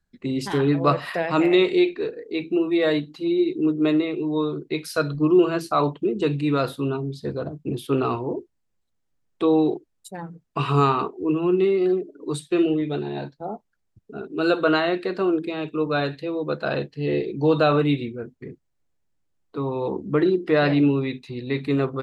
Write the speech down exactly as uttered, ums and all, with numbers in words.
की हाँ स्टोरी। वो तो है। हमने एक एक मूवी आई थी, मुझ- मैंने वो, एक सदगुरु है साउथ में, जग्गी वासु नाम से, अगर आपने सुना हो तो। अच्छा। हाँ, उन्होंने उस पे मूवी बनाया था। अ, मतलब बनाया क्या था, उनके यहाँ एक लोग आए थे, वो बताए थे गोदावरी रिवर पे। तो बड़ी प्यारी है। मूवी थी, लेकिन अब